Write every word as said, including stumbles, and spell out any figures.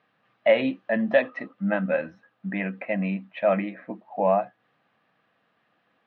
A. Inducted members: Bill Kenny, Charlie Fuqua.